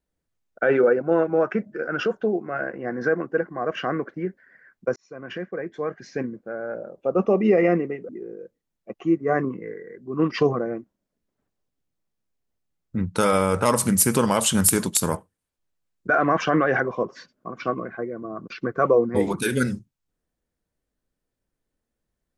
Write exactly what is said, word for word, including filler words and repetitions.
ايوه ايوه، ما هو ما هو اكيد انا شفته، ما يعني زي ما قلت لك ما اعرفش عنه كتير، بس انا شايفه لعيب صغير في السن، ف... فده طبيعي يعني بيبقى اكيد يعني جنون شهرة يعني. انت تعرف جنسيته؟ انا ما اعرفش جنسيته بصراحه. لا ما اعرفش عنه اي حاجه خالص، ما اعرفش عنه اي حاجه، ما مش متابعه هو نهائي. تقريبا